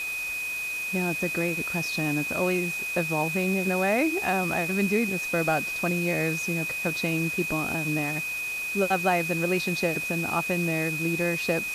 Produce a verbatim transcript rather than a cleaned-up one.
Yeah, that's a great question. It's always evolving in a way. Um, I've been doing this for about twenty years, you know, coaching people on their love lives and relationships and often their leadership